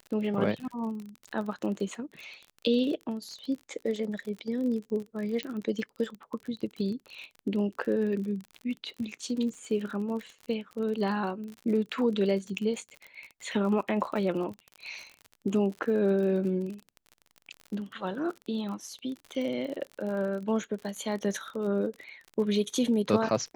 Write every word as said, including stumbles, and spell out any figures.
Donc j'aimerais Ouais. bien avoir tenté ça et ensuite, heu, j'aimerais bien niveau voyage un peu découvrir beaucoup plus de pays. Donc heu, le but ultime, c'est vraiment faire, heu, la le tour de l'Asie de l'Est. Ce serait vraiment incroyable, en vrai. Donc hem, donc voilà et ensuite, heu heu, bon, je peux passer à d'autres, heu, objectifs, mais toi D'autres as